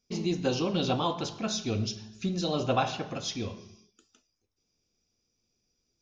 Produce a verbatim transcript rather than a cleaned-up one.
des de zones amb altes pressions fins a les de baixa pressió.